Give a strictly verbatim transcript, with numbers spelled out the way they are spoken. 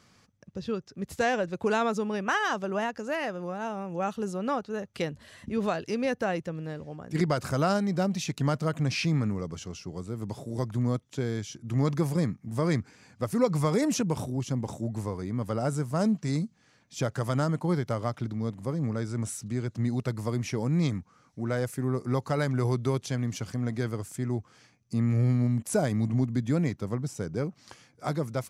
פשוט, מצטערת, וכולם אז אומרים, מה, אבל הוא היה כזה, והוא הלך לזונות, וזה, כן. יובל, אם מי אתה היית מנהל רומנטי? תראי, בהתחלה נדהמתי שכמעט רק נשים מנו לה בשרשור הזה, ובחרו רק דמויות, דמויות גברים, גברים. ואפילו הגברים שבחרו שם בחרו גברים, אבל אז הבנתי שהכוונה המקורית הייתה רק לדמויות גברים, אולי זה מסביר את מיעוט הגברים שעונים, אולי אפילו לא, לא קל להם להודות שהם נמשכים לגבר, אפילו אם הוא מומצא, אם הוא דמות בדיונית, אבל בסדר. אגב, דו,